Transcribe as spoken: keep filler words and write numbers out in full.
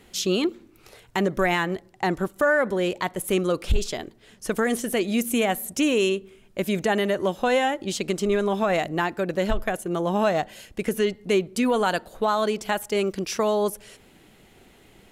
machine and the brand, and preferably at the same location. So for instance, at U C S D, if you've done it at La Jolla, you should continue in La Jolla, not go to the Hillcrest in the La Jolla, because they, they do a lot of quality testing, controls.